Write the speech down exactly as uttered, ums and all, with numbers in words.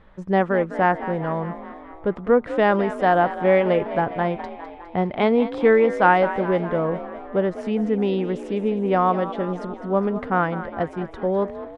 was never exactly known, but the Brooke family sat up very late that night, and any curious eye at the window would have seen to me receiving the homage of his womankind as he told